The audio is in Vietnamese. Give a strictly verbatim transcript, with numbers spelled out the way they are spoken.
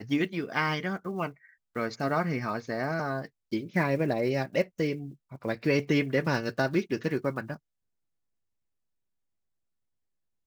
diu ích diu ai đó, đúng hông anh? Rồi sau đó thì họ sẽ, a, triển khai với lại, a, Dev team hoặc là quy a team để mà người ta biết được cái requirement đó.